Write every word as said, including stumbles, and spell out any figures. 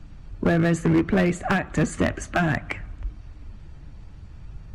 whereas the replaced actor steps back.